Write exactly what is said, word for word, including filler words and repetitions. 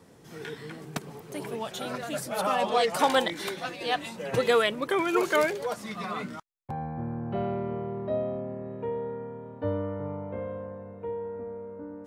Thank you for watching. Please subscribe, like, comment. Yep, we're going, we're going, we're going.